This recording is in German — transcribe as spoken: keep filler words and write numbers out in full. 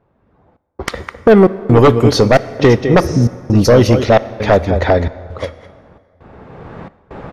Wenn man im Rücken zur Wand steht, machen solche Kleinigkeiten keinen Kopf.